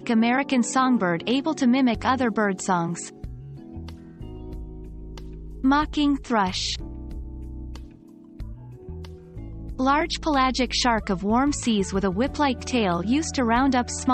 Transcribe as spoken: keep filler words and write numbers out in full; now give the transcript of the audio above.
American songbird able to mimic other bird songs. Mocking thrush. Large pelagic shark of warm seas with a whip-like tail used to round up small